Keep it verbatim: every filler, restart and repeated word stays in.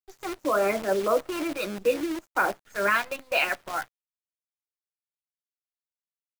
Most employers are located in business parks surrounding the airport.